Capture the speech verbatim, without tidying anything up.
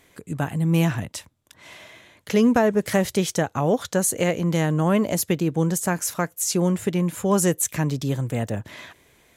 über eine Mehrheit. Klingbeil bekräftigte auch, dass er in der neuen S P D-Bundestagsfraktion für den Vorsitz kandidieren werde.